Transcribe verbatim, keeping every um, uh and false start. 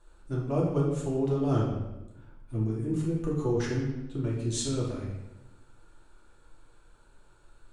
The bloke went forward alone, and with infinite precaution to make his survey.